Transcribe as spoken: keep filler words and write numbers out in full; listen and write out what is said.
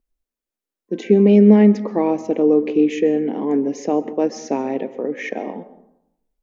The two main lines cross at a location on the southwest side of Rochelle.